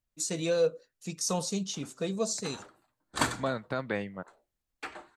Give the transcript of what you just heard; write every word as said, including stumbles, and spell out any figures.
seria ficção científica. E você? Mano, também, mano.